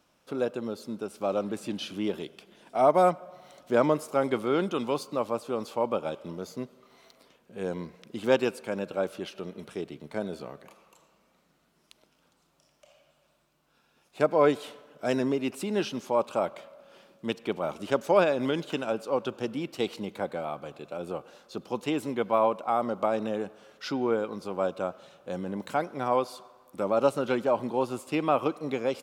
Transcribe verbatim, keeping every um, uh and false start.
Toilette müssen, das war dann ein bisschen schwierig. Aber wir haben uns daran gewöhnt und wussten, auf was wir uns vorbereiten müssen. Ähm, ich werde jetzt keine drei, vier Stunden predigen, keine Sorge. Ich habe euch einen medizinischen Vortrag mitgebracht. Ich habe vorher in München als Orthopädietechniker gearbeitet, also so Prothesen gebaut, Arme, Beine, Schuhe und so weiter ähm, in einem Krankenhaus. Da war das natürlich auch ein großes Thema, rückengerecht